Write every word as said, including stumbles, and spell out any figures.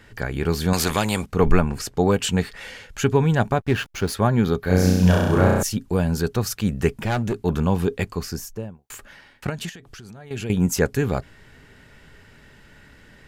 i rozwiązywaniem problemów społecznych, przypomina papież w przesłaniu z okazji inauguracji O N Z-owskiej dekady odnowy ekosystemów. Franciszek przyznaje, że inicjatywa